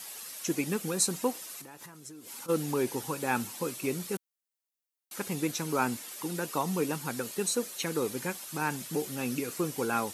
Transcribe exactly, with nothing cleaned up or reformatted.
Chủ tịch nước Nguyễn Xuân Phúc đã tham dự hơn mười cuộc hội đàm, hội kiến tiếp. Các thành viên trong đoàn cũng đã có mười lăm hoạt động tiếp xúc, trao đổi với các ban, bộ ngành địa phương của Lào